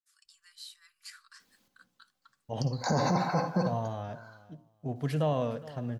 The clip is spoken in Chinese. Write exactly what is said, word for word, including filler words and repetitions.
意的宣传。哦，啊，我不知道他们